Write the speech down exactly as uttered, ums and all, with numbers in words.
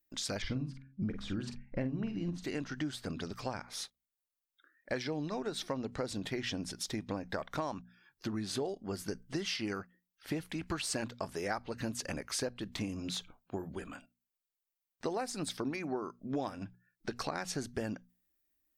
sessions, mixers, and meetings to introduce them to the class. As you'll notice from the presentations at steve blank dot com, the result was that this year, fifty percent of the applicants and accepted teams were women. The lessons for me were, one, the class has been